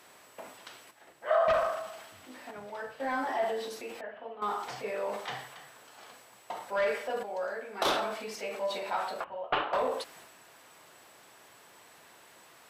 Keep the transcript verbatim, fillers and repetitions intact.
Kind of work around the edges, just be careful not to break the board. You might have a few staples you have to pull out.